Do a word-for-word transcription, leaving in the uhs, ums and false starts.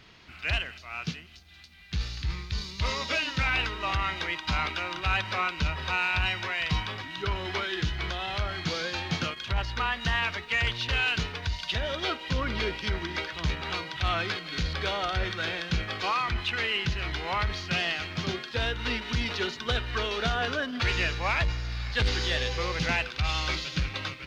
Better, Fozzie. Moving right along, we found a life on the highway. Your way is my way. So trust my navigation. California, here we come, come high in the skyland. Palm trees and warm sand. So deadly, we just left Rhode Island. We did what? Just forget it. Moving right along.